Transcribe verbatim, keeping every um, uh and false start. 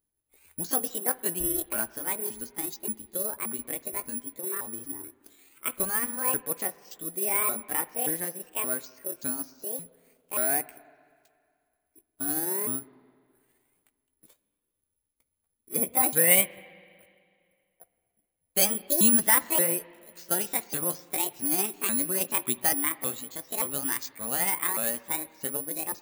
Musel by si dlhšie denne pracovať, než dostaneš ten titul, aby pre teba ten titul mal význam. Ako náhle počas štúdia práce už získavaš skúsenosti, tak uh, je to, že ten tým zase, ktorý sa s tebou stretne, sa nebude ťa pýtať na to, že čo si robil na škole, ale sa s tebou bude rozprávať.